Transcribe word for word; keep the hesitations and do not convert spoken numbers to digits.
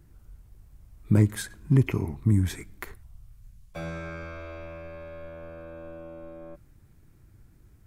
makes little music.